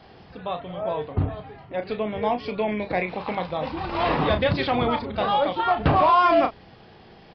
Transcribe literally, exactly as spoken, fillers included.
Ce bat unul cu altul. E acția domnul înalt și domnul care e cu cămaș de asta. Ia, vezi și așa mă uiți, uitați-vă. Doamnă!